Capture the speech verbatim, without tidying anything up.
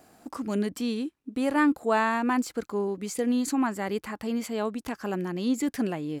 दुखु मोनो दि बे रांख'आ मानसिफोरखौ बिसोरनि समाजारि थाथायनि सायाव बिथा खालामनानै जोथोन लायो।